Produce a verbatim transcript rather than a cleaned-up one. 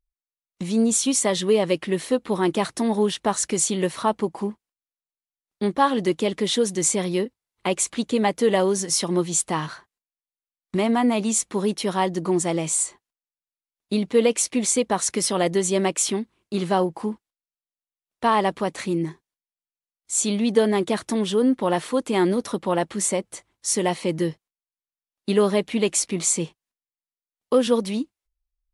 Vinicius a joué avec le feu pour un carton rouge parce que s'il le frappe au cou. On parle de quelque chose de sérieux, a expliqué Mateu Laoz sur Movistar. Même analyse pour Iturralde González. Il peut l'expulser parce que sur la deuxième action, il va au cou. Pas à la poitrine. S'il lui donne un carton jaune pour la faute et un autre pour la poussette, cela fait deux. Il aurait pu l'expulser. Aujourd'hui,